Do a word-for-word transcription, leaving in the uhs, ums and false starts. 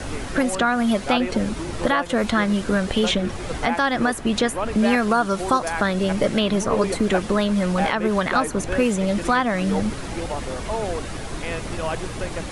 Prince Darling had thanked him, but after a time he grew impatient and thought it must be just mere love of fault-finding that made his old tutor blame him when everyone else was praising and flattering him.